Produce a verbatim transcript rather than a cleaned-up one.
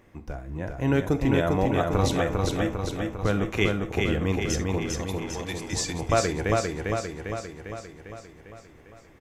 montagna e noi continuiamo, continuiamo a trasmettere, trasmettere, trasmettere quello che, quello che ovviamente, ovviamente secondo il modestissimo parere, parere, parere, parere, parere, parere